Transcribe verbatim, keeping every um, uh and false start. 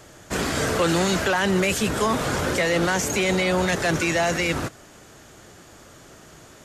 Con un plan México que además tiene una cantidad de